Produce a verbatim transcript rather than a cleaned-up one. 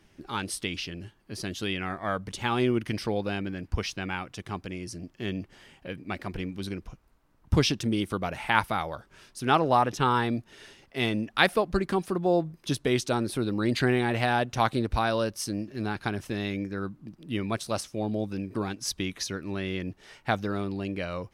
on station, essentially, and our, our battalion would control them and then push them out to companies, and, and my company was going to pu- push it to me for about a half hour. So not a lot of time. And I felt pretty comfortable just based on sort of the Marine training I'd had, talking to pilots and, and that kind of thing. They're, you know, much less formal than grunt speak, certainly, and have their own lingo.